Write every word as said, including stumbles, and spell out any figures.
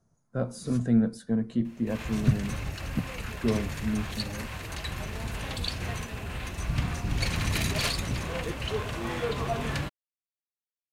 that's something that's going to keep the adrenaline going for me tonight.